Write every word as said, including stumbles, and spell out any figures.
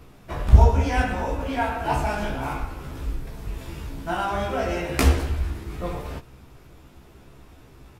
オークリアとオークリアがさんじゅうなななわりぐらいでええねん。どこ